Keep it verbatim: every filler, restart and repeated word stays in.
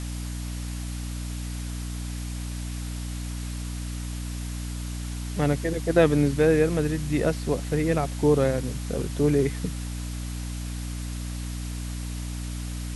ما انا كده كده بالنسبه لي ريال مدريد دي اسوأ فريق يلعب كوره، يعني انت بتقول ايه؟